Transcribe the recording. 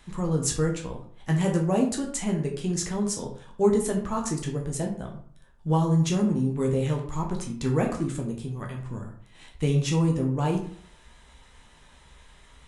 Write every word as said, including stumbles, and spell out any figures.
temporal spiritual, and had the right to attend the king's council or to send proxies to represent them. While in Germany, where they held property directly from the king or emperor, they enjoyed the right